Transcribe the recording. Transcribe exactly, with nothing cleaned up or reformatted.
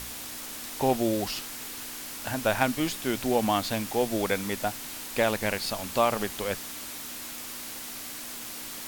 kovuus, hän, tai hän pystyy tuomaan sen kovuuden, mitä Calgaryssa on tarvittu, että